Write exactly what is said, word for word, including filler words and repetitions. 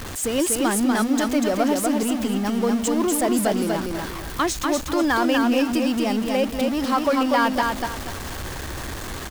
Salesman ನಮ್ ಜೊತೆ ವ್ಯವಹರಿಸಿದ ರೀತಿ ನಮ್ಗೊಂಚೂರು ಸರಿ ಬರ್ಲಿಲ್ಲ. ಅಷ್ಟು ಹೊತ್ತು ನಾವೇನ್ ಹೇಳ್ತಿದೀವಿ ಅಂತ ಕಿವಿಗೆ ಹಾಕೊಳ್ಳಿಲ್ಲ ಆತ.